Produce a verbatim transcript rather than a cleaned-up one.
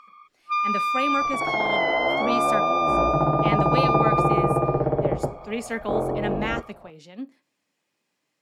And the framework is called three circles. And the way it works is there's three circles in a math equation.